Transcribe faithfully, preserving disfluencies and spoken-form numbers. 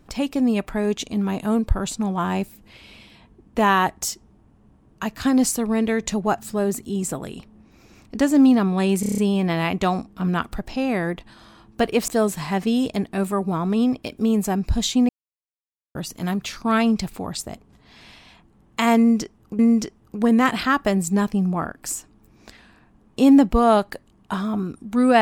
taken the approach in my own personal life that I kind of surrender to what flows easily. It doesn't mean I'm lazy and I don't, I'm not prepared, but if it feels heavy and overwhelming, it means I'm pushing it and I'm trying to force it. And, and when that happens, nothing works. In the book, um, Rued